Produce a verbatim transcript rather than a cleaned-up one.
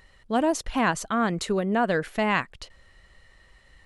Let us pass on to another fact.